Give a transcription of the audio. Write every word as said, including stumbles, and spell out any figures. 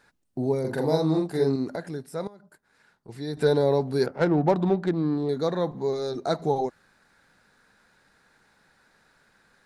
وكمان ممكن أكلة سمك. وفي ايه تاني يا ربي حلو برضو، ممكن يجرب آه، الأكوا.